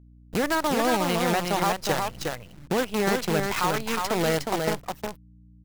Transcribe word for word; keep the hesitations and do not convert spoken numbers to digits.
You're not alone in your mental health journey. We're here to empower you to live a